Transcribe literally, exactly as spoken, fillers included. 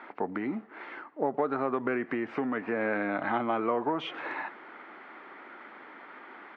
εκπομπή, οπότε θα τον περιποιηθούμε και αναλόγως.